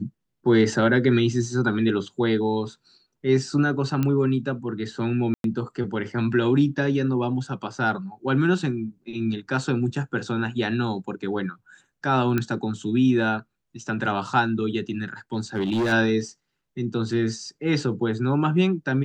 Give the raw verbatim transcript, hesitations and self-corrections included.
Pues ahora que me dices eso también de los juegos, es una cosa muy bonita porque son momentos que, por ejemplo, ahorita ya no vamos a pasar, ¿no? O al menos en, en el caso de muchas personas ya no, porque bueno, cada uno está con su vida, están trabajando, ya tienen responsabilidades. Entonces, eso, pues, ¿no? Más bien también